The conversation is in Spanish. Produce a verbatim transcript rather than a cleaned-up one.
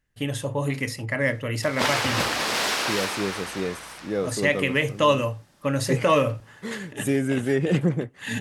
Que no sos vos el que se encarga de actualizar la página. Sí, así es, así es. Yo O subo sea que todo. ves todo, conoces todo. Sí, sí, sí.